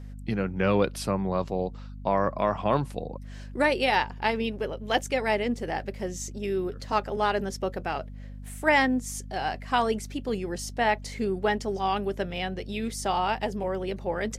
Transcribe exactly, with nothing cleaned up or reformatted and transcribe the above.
you know, know at some level are are harmful. Right, yeah. I mean, let's get right into that, because you talk a lot in this book about friends, uh, colleagues, people you respect who went along with a man that you saw as morally abhorrent